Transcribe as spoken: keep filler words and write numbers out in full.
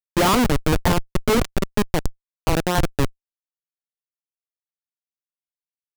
beyond the application